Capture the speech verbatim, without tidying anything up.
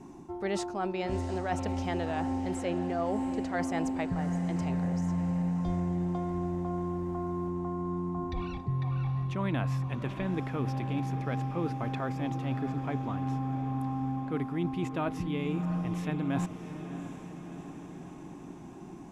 British Columbians and the rest of Canada and say no to tar sands pipelines and tankers. Join us and defend the coast against the threats posed by tar sands tankers and pipelines. Go to greenpeace dot c a and send a message.